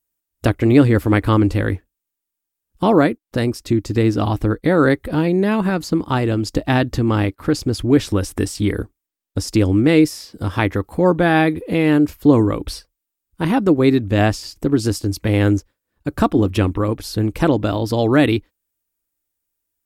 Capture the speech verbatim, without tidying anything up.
Doctor Neal here for my commentary. All right, thanks to today's author, Eric, I now have some items to add to my Christmas wish list this year. A steel mace, a hydrocore bag, and flow ropes. I have the weighted vest, the resistance bands, a couple of jump ropes, and kettlebells already.